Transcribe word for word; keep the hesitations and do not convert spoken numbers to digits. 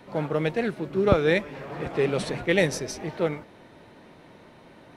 comprometer el futuro de este, los esquelenses. Esto